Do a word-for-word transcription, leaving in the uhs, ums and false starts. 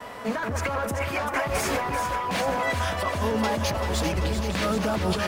Nothing's gonna take your place now. For all my troubles, you can give me no double.